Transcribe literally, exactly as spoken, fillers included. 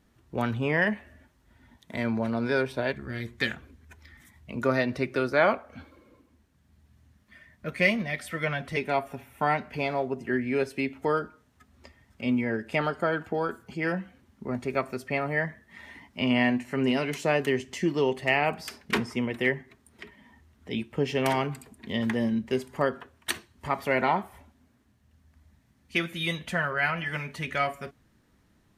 one here, and one on the other side right there. And go ahead and take those out. Okay, next we're going to take off the front panel with your U S B port and your camera card port here. We're going to take off this panel here. And from the other side, there's two little tabs. You can see them right there. That you push it on, and then this part pops right off. Okay, with the unit turn around, you're going to take off the